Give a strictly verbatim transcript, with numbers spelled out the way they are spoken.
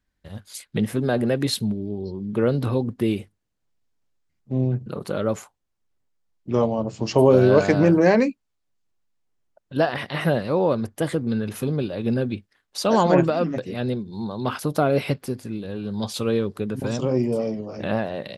من فيلم أجنبي اسمه جراند هوك داي، مم. لو تعرفه. لا ما اعرفوش، هو ف واخد منه يعني. لا إح- احنا هو متاخد من الفيلم الأجنبي، بس هو ايوه، معمول بقى فيلم ب... اكيد. يعني م- محطوط عليه حتة ال- المصرية وكده، فاهم؟ مصرية، ايوه ايوه. آه،